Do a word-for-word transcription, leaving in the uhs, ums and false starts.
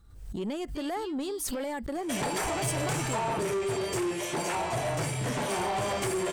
இணையத்துல மீம்ஸ் விளையாட்டுல நிறைய சம்பாதிக்கலாம்.